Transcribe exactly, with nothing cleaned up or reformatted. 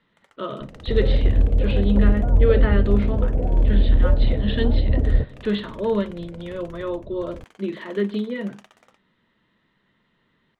呃这个钱就是应该，因为大家都说嘛，就是想要钱生钱，就想问问你，你有没有过理财的经验呢？